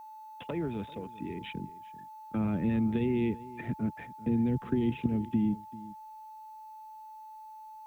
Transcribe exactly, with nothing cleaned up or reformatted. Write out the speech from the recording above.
Players Association, uh, and they, uh, in their creation of the